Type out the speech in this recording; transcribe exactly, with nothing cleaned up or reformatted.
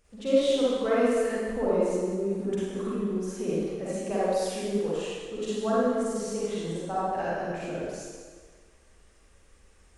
A gesture of grace and poise in the movement of the Krümel's head as he gallops through the bush, which is one of his distinctions above the other tropes.